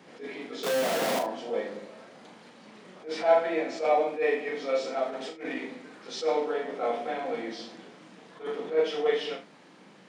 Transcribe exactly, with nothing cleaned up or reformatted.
to keep us all out of harm's way. This happy and solemn day gives us an opportunity to celebrate with our families the perpetuation of